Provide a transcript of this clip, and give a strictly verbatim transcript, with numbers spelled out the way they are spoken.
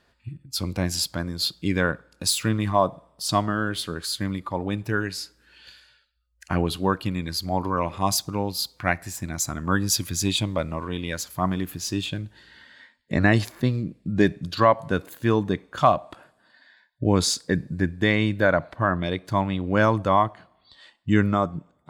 Sometimes spending either extremely hot summers or extremely cold winters. I was working in small rural hospitals, practicing as an emergency physician, but not really as a family physician. And I think the drop that filled the cup was the day that a paramedic told me, well, doc, you're not